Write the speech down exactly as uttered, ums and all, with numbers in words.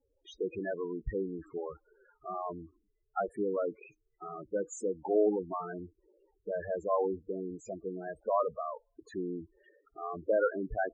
which they can never repay me for. Um, I feel like uh, that's a goal of mine that has always been something I've thought about, to um, better impact